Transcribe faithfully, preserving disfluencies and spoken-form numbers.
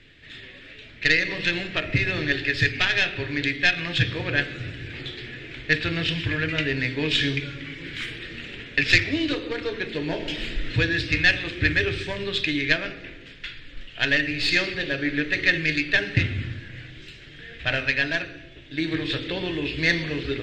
Creemos en un partido en el que se paga por militar, no se cobra. Esto no es un problema de negocio. El segundo acuerdo que tomó fue destinar los primeros fondos que llegaban a la edición de la Biblioteca El Militante para regalar libros a todos los miembros de